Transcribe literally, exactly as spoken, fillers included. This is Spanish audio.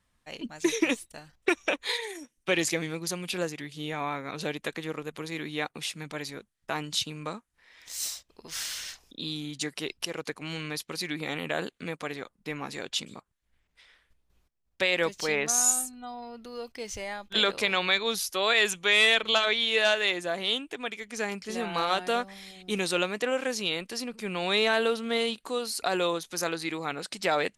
Ay, masoquista. Pero es que a mí me gusta mucho la cirugía vaga. O sea, ahorita que yo rodé por cirugía, ush, me pareció tan chimba. Uf. Y yo que, que roté como un mes por cirugía general, me pareció demasiado chimba. Pero Pues chimba, pues no dudo que sea, lo que no pero me gustó es ver la vida de esa gente, marica, que esa gente se mata. claro. Y no solamente los residentes, sino que uno ve a los médicos, a los, pues a los cirujanos que ya